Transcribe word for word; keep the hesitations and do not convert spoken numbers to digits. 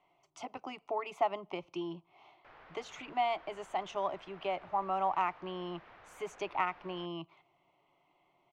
typically forty-seven fifty. This treatment is essential if you get hormonal acne, cystic acne,